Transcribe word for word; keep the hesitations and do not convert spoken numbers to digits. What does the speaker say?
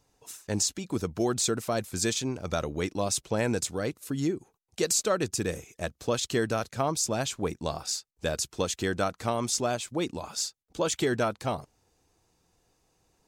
and speak with a board-certified physician about a weight loss plan that's right for you. Get started today at plushcare.com slash weight loss. That's plushcare.com slash weight loss. plushcare dot com.